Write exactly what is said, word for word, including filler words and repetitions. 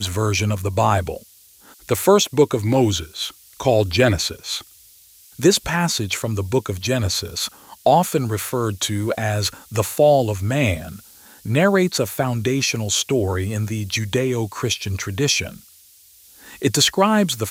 version of the Bible, the first book of Moses, called Genesis. This passage from the book of Genesis, often referred to as the fall of man, narrates a foundational story in the Judeo-Christian tradition. It describes the